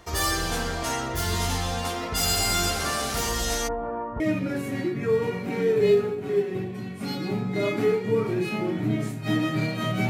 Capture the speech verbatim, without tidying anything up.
Me sirvió quererte si nunca me correspondiste.